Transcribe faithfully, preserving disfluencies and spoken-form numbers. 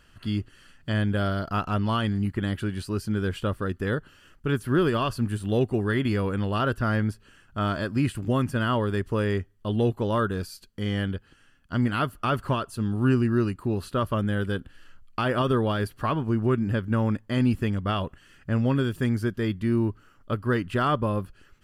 and uh, online, and you can actually just listen to their stuff right there. But it's really awesome, just local radio, and a lot of times, uh, at least once an hour, they play a local artist. And I mean, I've I've caught some really really cool stuff on there that I otherwise probably wouldn't have known anything about. And one of the things that they do a great job of